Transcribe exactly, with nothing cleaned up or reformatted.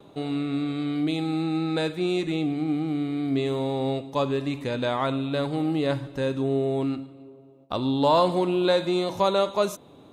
من نذير من قبلك لعلهم يهتدون الله الذي خلق